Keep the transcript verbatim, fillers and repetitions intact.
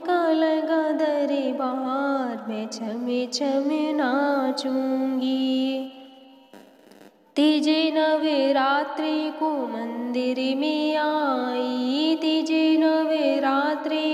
कालगा दरबार में छमे छमे नाचूंगी। तीजे नवरात्रि को मंदिर में आई, तीजे नवरात्रि